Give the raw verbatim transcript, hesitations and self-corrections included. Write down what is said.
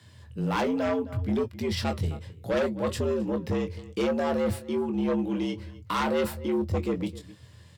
line out বিলুপ্তির সাথে কয়েক বছরের মধ্যে এন আর এফ ইউ নিয়মগুলি আর এফ ইউ থেকে